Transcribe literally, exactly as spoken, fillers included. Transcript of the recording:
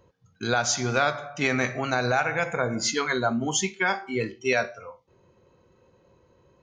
La ciudad tiene una larga tradición en la música y el teatro.